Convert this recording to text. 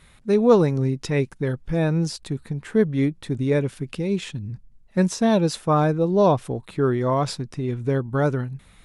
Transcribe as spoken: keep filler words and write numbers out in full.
They willingly take their pens to contribute to the edification and satisfy the lawful curiosity of their brethren.